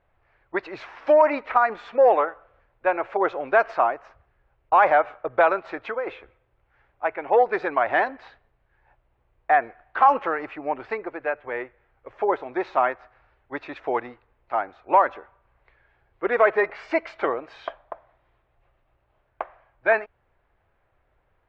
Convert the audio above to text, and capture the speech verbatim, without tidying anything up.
which is forty times smaller than a force on that side, I have a balanced situation. I can hold this in my hand and counter, if you want to think of it that way, a force on this side, which is forty times larger. But if I take six turns, then